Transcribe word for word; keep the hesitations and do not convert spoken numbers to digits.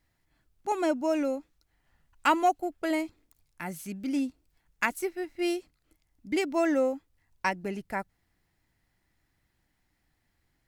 kpɔmebolo, amɔkukple, azibli, atiƒiƒi, blibolo, agbelika